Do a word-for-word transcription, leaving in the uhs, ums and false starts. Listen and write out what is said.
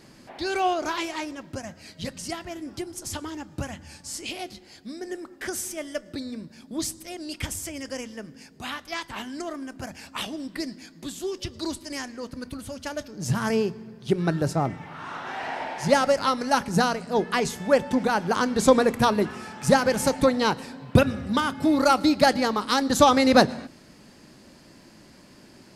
ድሮ ራይ አይ ነበር የእግዚአብሔርን ድምጽ ሰማ ነበር ሲሄድ ምንም ክስ የለብኝም ውስጤ የሚከሰኝ ነገር የለም በኃጢያት አልኖርም ነበር አሁን ግን ብዙ ችግር ውስጥ ነው ያለሁት ምትሉ ሰዎች አላችሁ ዛሬ ይመለሳል እግዚአብሔር አምላክ ዛሬ ኦ አይ ስዌር ቱ ጋድ ለአንድ ሰው መልእክት አለኝ እግዚአብሔር ሰጥቶኛል በማኩራ ቢጋዲያማ አንድ ሰው አሜን ይበል